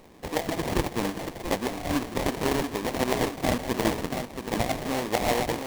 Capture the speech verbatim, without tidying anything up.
system of laws, security, level of conservation, national wildlife